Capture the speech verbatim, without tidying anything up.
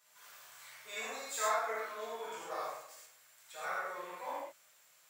इन्होंने चार कटोरों को जोड़ा, चार कटोरों को